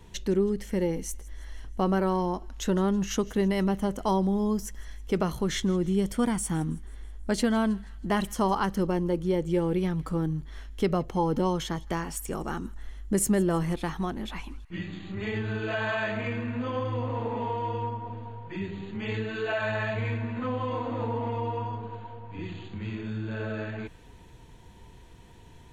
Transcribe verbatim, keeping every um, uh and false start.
درود فرست و مرا چنان شکر نعمتت آموز که به خوشنودی تو رسم و چنان در طاعت و بندگیت یاریم کن که با پاداشت دست یابم. بسم الله الرحمن الرحیم. بسم الله النور، بسم الله النور، بسم الله